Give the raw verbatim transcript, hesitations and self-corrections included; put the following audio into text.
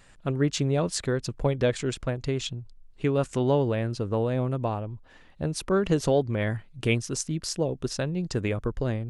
On reaching the outskirts of Poindexter's plantation, he left the lowlands of the Leona bottom and spurred his old mare against the steep slope ascending to the upper plain.